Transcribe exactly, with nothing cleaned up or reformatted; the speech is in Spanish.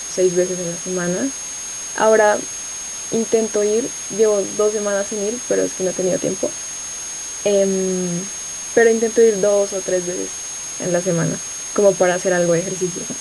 seis veces en la semana. Ahora intento ir, llevo dos semanas sin ir, pero es que no he tenido tiempo. Em, pero intento ir dos o tres veces en la semana, como para hacer algo de ejercicio.